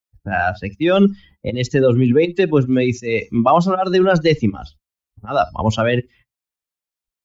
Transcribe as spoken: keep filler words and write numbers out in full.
esta sección. En este dos mil veinte, pues me dice, vamos a hablar de unas décimas. Nada, vamos a ver